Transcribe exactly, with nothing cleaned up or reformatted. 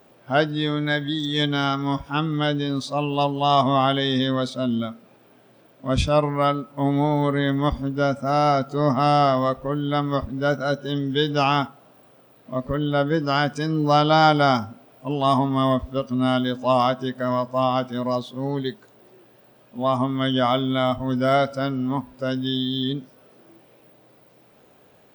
هدي نبينا محمد صلى الله عليه وسلم، وشر الأمور محدثاتها، وكل محدثة بدعة، وكل بدعة ضلالة. اللهم وفقنا لطاعتك وطاعة رسولك، اللهم اجعلنا هداة مهتدين.